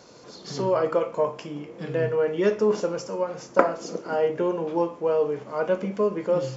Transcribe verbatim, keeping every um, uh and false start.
so I got cocky and then when year two semester one starts I don't work well with other people because